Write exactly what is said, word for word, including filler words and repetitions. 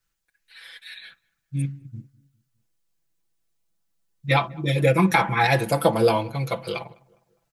อืมเดี๋ยวเดี๋ยวเดี๋ยวต้องกลับมาแล้วเดี๋ยวต้องกลับมาลองต้องกลับมาลอง